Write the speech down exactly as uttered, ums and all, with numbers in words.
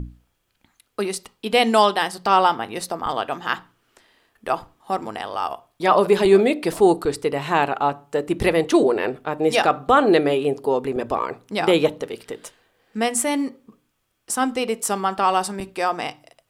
Och just i den åldern så talar man just om alla de här då hormonella och... Ja, och vi har ju mycket fokus till det här, att, till preventionen. Att ni ska ja. banne mig inte gå och bli med barn. Ja. Det är jätteviktigt. Men sen, samtidigt som man talar så mycket om